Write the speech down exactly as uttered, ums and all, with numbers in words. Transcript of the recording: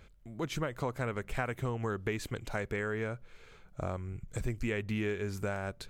what you might call kind of a catacomb or a basement type area. Um, I think the idea is that